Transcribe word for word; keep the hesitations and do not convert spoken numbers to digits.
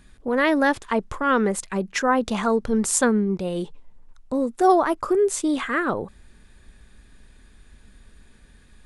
When I left, I promised I'd try to help him someday, although I couldn't see how.